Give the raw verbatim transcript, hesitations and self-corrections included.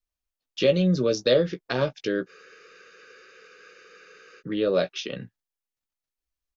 Jennings was thereafter re-election.